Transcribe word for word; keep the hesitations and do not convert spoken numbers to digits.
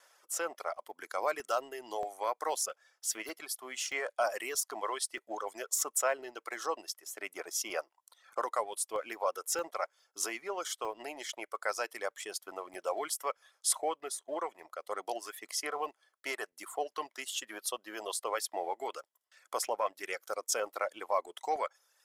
Центра опубликовали данные нового опроса, свидетельствующие о резком росте уровня социальной напряженности среди россиян. Руководство Левада-центра заявило, что нынешние показатели общественного недовольства сходны с уровнем, который был зафиксирован перед дефолтом тысяча девятьсот девяносто восьмого года. По словам директора центра Льва Гудкова,